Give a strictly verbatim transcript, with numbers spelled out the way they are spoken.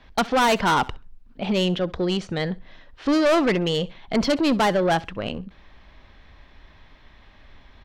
A fly cop, an angel policeman, flew over to me and took me by the left wing.